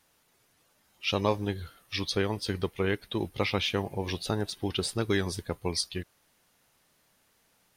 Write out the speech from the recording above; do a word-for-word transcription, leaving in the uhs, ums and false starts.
Szanownych wrzucających do projektu uprasza się o wrzucanie współczesnego języka polskiego.